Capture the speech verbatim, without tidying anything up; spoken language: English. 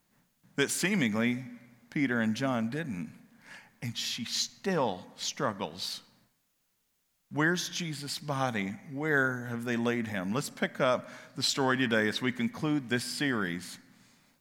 that seemingly Peter and John didn't. And she still struggles. Where's Jesus' body? Where have they laid him? Let's pick up the story today as we conclude this series